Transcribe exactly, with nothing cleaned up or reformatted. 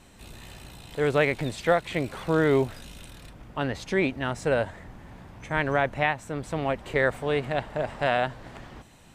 there was like a construction crew on the street. Now instead of trying to ride past them somewhat carefully,